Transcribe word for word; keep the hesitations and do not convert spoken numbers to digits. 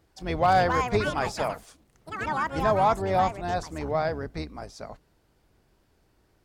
Ask me why I repeat myself. You know, Audrey, you know, Audrey often asks me why I repeat myself.